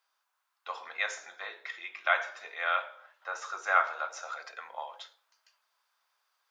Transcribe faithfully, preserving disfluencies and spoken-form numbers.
Doch im Ersten Weltkrieg leitete er das Reservelazarett im Ort.